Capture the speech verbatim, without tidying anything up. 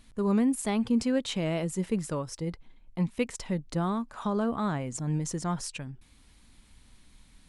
The woman sank into a chair as if exhausted and fixed her dark, hollow eyes on Missus Ostrom.